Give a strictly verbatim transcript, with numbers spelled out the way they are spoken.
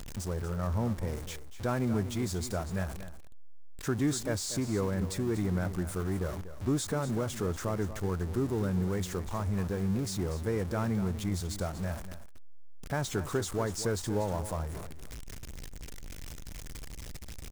later in our homepage, dining with jesus dot net. Traduce este sitio en tu idioma preferido. Busca nuestro traductor de Google en nuestra página de inicio. Ve a dining with jesus dot net. Pastor Chris White says to all of you.